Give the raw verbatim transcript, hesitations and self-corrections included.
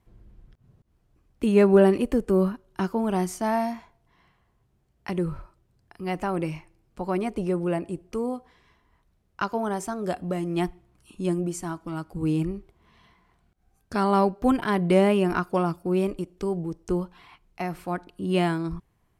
Tiga bulan itu tuh aku ngerasa, aduh gak tahu deh. Pokoknya tiga bulan itu aku ngerasa gak banyak yang bisa aku lakuin. Kalaupun ada yang aku lakuin itu butuh effort yang